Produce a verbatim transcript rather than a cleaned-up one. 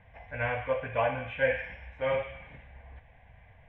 and I've got the diamond shape. So